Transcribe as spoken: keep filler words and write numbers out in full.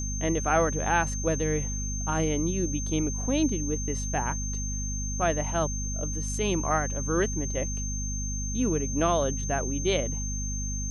And if I were to ask whether I and you became acquainted with this fact by the help of the same art of arithmetic, you would acknowledge that we did.